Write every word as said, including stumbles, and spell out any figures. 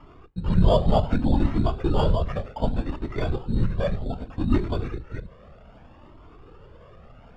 Die nordmazedonische Nationalmannschaft konnte sich bisher noch nie für ein großes Turnier qualifizieren.